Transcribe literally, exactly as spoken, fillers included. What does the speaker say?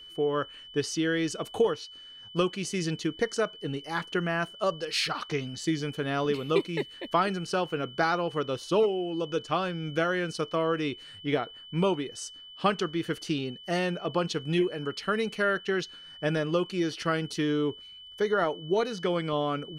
for this series. Of course, Loki season two picks up in the aftermath of the shocking season finale when Loki finds himself in a battle for the soul of the Time Variance Authority. You got Mobius, Hunter B fifteen, and a bunch of new and returning characters. And then Loki is trying to figure out what is going on